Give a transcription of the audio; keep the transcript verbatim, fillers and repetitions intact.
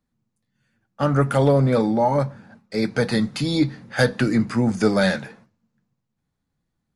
Under colonial law, a patentee had to improve the land.